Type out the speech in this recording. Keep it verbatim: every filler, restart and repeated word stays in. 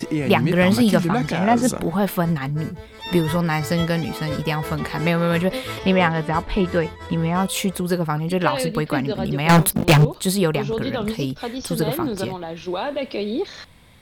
两个人是一个房间，但是不会分男女。比如说男生跟女生一定要分开，没有没有，就你们两个只要配对，你们要去租这个房间，就老师不会管你们，你们要两就是有两个人可以住这个房间。